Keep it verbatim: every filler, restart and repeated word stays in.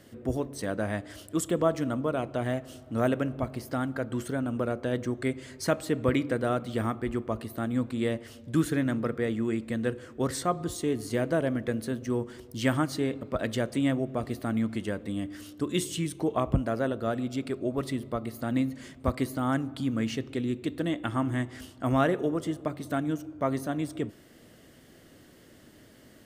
बहुत ज़्यादा है। उसके बाद जो नंबर आता है गालिबन पाकिस्तान का दूसरा नंबर आता है, जो कि सबसे बड़ी तादाद यहाँ पे जो पाकिस्तानियों की है दूसरे नंबर पे है यूएई के अंदर, और सबसे ज़्यादा रेमिटेंसेस जो यहाँ से जाती हैं वो पाकिस्तानियों की जाती हैं। तो इस चीज़ को आप अंदाज़ा लगा लीजिए कि ओवरसीज़ पाकिस्तानी पाकिस्तान की मईशत के लिए कितने अहम हैं। हमारे ओवरसीज़ पाकिस्तानियों पाकिस्तानीज़ के